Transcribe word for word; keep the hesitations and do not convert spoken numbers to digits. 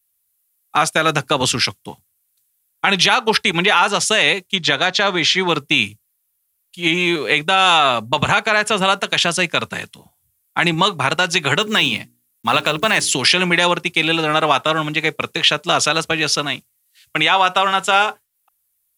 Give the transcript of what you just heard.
आज त्याला धक्का बसू शकतो. आणि ज्या गोष्टी म्हणजे आज असं आहे की जगाच्या वेशीवरती की एकदा बभरा करायचा झाला तर कशाचाही करता येतो. आणि मग भारतात जे घडत नाहीये, मला कल्पना आहे सोशल मीडियावरती केलेलं जाणारं वातावरण म्हणजे काही प्रत्यक्षातलं असायलाच पाहिजे असं नाही, पण या वातावरणाचा